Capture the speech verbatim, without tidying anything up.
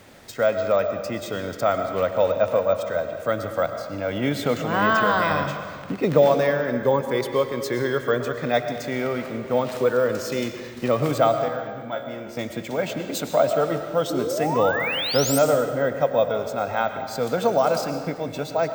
Strategies I like to teach during this time is what I call the F O F strategy, friends of friends. You know, use social wow. media to your advantage. You can go on there and go on Facebook and see who your friends are connected to. You can go on Twitter and see, you know, who's out there and who might be in the same situation. You'd be surprised, for every person that's single, there's another married couple out there that's not happy. So there's a lot of single people just like